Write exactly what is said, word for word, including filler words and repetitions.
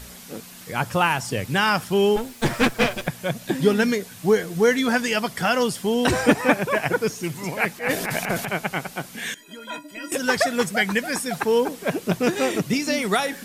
A classic. Nah, fool. Yo, let me. Where Where do you have the avocados, fool? At the supermarket. Yo, your kale selection looks magnificent, fool. These ain't right.